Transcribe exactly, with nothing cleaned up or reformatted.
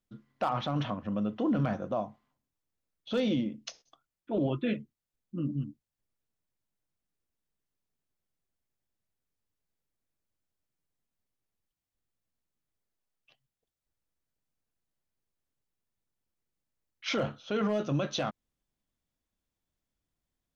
大商场什么的都能买得到。所以，就我对，嗯嗯是，所以说怎么讲？